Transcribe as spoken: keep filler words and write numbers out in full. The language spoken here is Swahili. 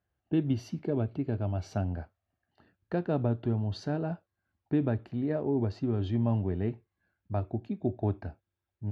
pe bisika batekaka masanga. Kaka bato ya mosala pe bakilia oyo basi bazwi mangwele bakoki kokota.